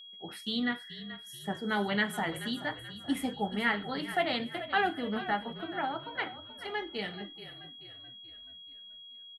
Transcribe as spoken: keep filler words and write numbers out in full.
cocina, se hace una buena salsita y se come algo diferente a lo que uno está acostumbrado a comer. ¿Sí me entiendes?